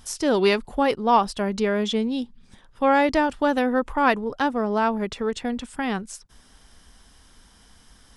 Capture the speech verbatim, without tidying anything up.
Still, we have quite lost our dear Eugenie, for I doubt whether her pride will ever allow her to return to France.